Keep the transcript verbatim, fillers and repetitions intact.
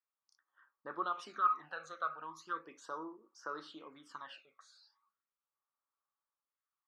Nebo například intenzita budoucího pixelu se liší o více než x.